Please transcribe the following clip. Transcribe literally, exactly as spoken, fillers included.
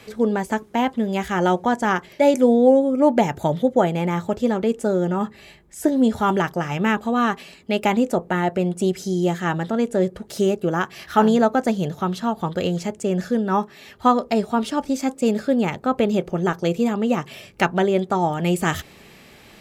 ทุนมาสักแป๊บนึงเนี่ยค่ะเราก็จะได้รู้รูปแบบของผู้ป่วยในอนาคตที่เราได้เจอเนาะซึ่งมีความหลากหลายมากเพราะว่าในการที่จบมาเป็น จี พี อะค่ะมันต้องได้เจอทุกเคสอยู่ละคราวนี้เราก็จะเห็นความชอบของตัวเองชัดเจนขึ้นเนาะพอไอความชอบที่ชัดเจนขึ้นเนี่ยก็เป็นเหตุผลหลักเลยที่ทำให้อยากกลับมาเรียนต่อในสาขา